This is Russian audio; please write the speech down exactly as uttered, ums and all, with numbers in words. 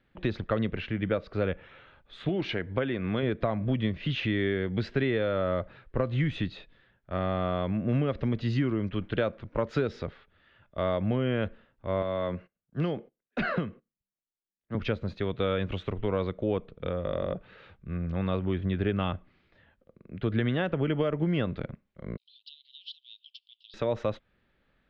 Если бы ко мне пришли ребята, сказали, слушай, блин, мы там будем фичи быстрее продюсить, мы автоматизируем тут ряд процессов, мы, ну, в частности, вот инфраструктура as a code у нас будет внедрена, то для меня это были бы аргументы.